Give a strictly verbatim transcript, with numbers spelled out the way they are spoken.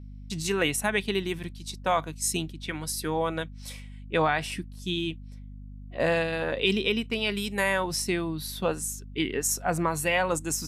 de ler, sabe? Aquele livro que te toca, que sim, que te emociona. Eu acho que uh, ele, ele tem ali, né, os seus, suas, as mazelas das,